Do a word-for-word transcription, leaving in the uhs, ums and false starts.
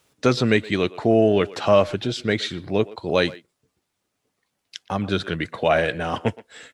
doesn't make you look cool or tough. It just makes you look like I'm just gonna be quiet now